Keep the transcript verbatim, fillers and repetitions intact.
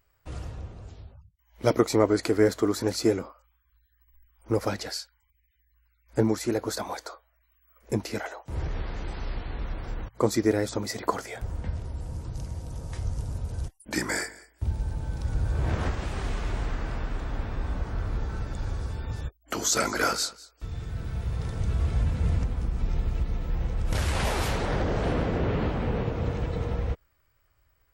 La próxima vez que veas tu luz en el cielo, no fallas. El murciélago está muerto. Entiérralo. Considera esto misericordia. Dime. ¿Tú sangras?